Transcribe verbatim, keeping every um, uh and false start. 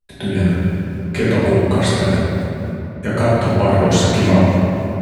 Tyttöjen keto kukkastele ja katto parruissa kilaa.